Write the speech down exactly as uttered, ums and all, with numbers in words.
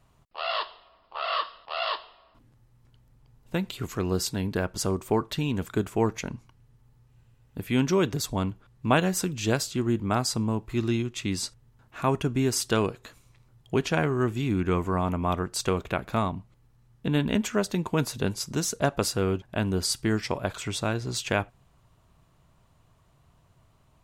Thank you for listening to episode fourteen of Good Fortune. If you enjoyed this one, might I suggest you read Massimo Pigliucci's How to Be a Stoic, which I reviewed over on a moderate stoic dot com. In an interesting coincidence, this episode and the Spiritual Exercises chapter